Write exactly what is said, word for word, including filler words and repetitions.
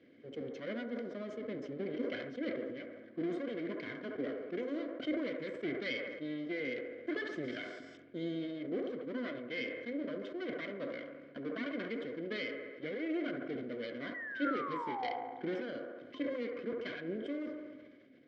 좀 저렴한 제품 사왔을 땐 진동이 이렇게 안 심했거든요. 그리고 소리도 이렇게 안 컸고요. 그리고 피부에 댔을 때 이게 뜨겁습니다. 이 몸이 불어나는 게 생각보다 엄청나게 빠른 거예요. 뭐 빠르긴 하겠죠. 근데 열기가 느껴진다고 해야 되나? 피부에 댔을 때. 그래서 피부에 그렇게 안 좋은